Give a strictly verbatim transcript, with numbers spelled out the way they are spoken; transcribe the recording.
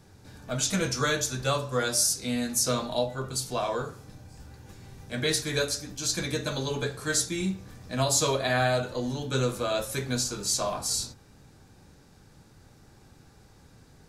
I'm just going to dredge the dove breasts in some all-purpose flour, and basically that's just going to get them a little bit crispy and also add a little bit of uh, thickness to the sauce.